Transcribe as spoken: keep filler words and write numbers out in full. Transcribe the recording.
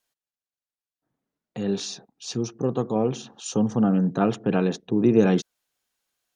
Els seus protocols són fonamentals per a l'estudi de la història.